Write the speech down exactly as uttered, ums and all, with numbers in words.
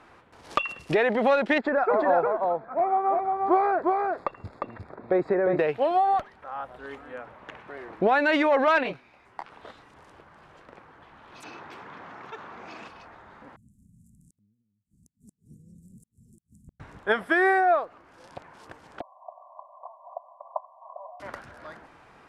Get it before the pitcher. Uh oh. Uh oh. Base hit every day. Ah, three. Yeah. Why not you are running? In field.